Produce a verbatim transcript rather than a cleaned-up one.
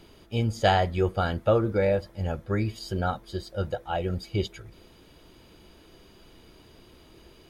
Inside you'll find photographs and a brief synopsis of the item's history.